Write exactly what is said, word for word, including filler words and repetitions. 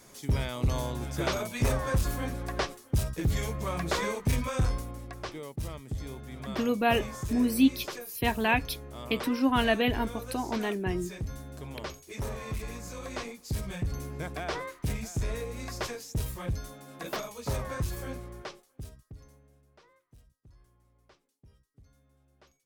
you around all the time. Girl, I'll be your best friend. If you promise you'll be mine. Girl, promise you'll be mine. Global Music Verlag est toujours un label important en Allemagne.